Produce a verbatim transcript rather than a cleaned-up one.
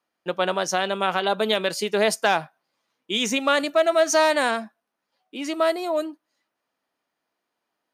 Ano pa naman sana mga kalaban niya? Mercito Gesta. Easy money pa naman sana. Easy money yun.